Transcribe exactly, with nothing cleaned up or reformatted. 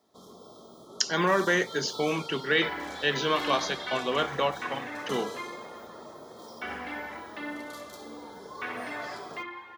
Emerald Bay is home to Great Exuma Classic on the web dot com tour.